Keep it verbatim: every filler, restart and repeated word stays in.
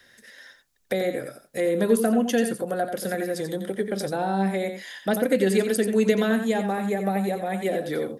Pero eh, me gusta mucho eso, como la personalización de un propio personaje, más porque yo siempre soy muy de magia, magia, magia, magia. Yo